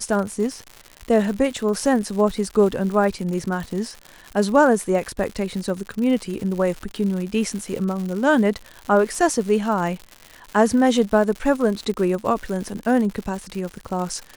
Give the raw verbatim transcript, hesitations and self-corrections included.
circumstances, their habitual sense of what is good and right in these matters, as well as the expectations of the community in the way of pecuniary decency among the learned, are excessively high, as measured by the prevalent degree of opulence and earning capacity of the class,